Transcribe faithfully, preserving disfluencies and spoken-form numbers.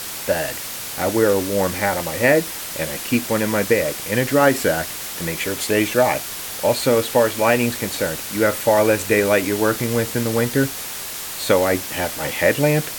bed. I wear a warm hat on my head, and I keep one in my bag in a dry sack to make sure it stays dry. Also, as far as lighting is concerned, you have far less daylight you're working with in the winter, so I have my headlamp